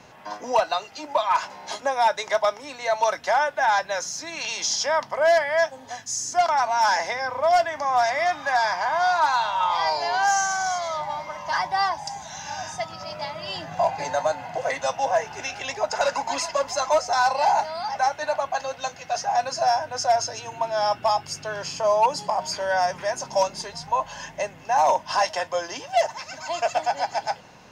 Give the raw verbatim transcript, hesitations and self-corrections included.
Walang iba ng ating kapamilya Morgada na si, siyempre, Sara Geronimo in the house! Hello, mga Morgadas! Sa D J Daddy. Okay naman, buhay na buhay. Kinikilig ako, tsaka nag-goosebumps ako, Sara. Dati napapanood lang kita sa ano sa ano sa, sa iyong mga popstar shows, popstar uh, events, sa concerts mo. And now, I can't believe it! I can't believe it.